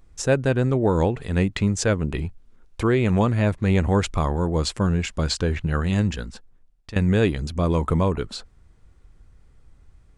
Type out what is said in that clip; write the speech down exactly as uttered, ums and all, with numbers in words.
said that in the world in eighteen seventy, three and one half million horsepower was furnished by stationary engines, ten millions by locomotives.